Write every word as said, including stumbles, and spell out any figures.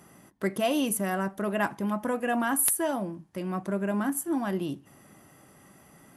Porque é isso, ela progra- tem uma programação, tem uma programação ali.